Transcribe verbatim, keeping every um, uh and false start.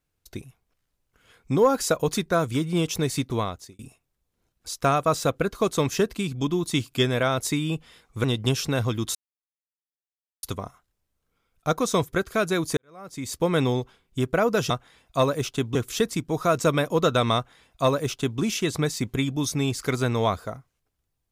Noach sa ocitá v jedinečnej situácii. Stáva sa predchodcom všetkých budúcich generácií v dnešného ľudstva. Ako som v predchádzajúcej relácii spomenul, je pravda, že ale ešte všetci pochádzame od Adama, ale ešte bližšie sme si príbuzní skrze Noacha.